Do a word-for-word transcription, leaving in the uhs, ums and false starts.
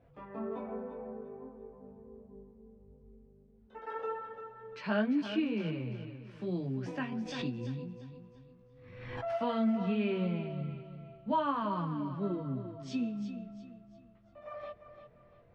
城阙辅三齐，风烟望五津。